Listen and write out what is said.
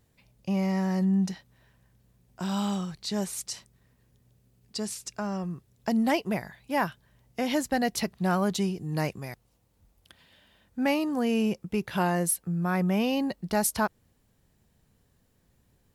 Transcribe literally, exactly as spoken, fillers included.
and oh, just, just um, a nightmare. Yeah, it has been a technology nightmare. Mainly because my main desktop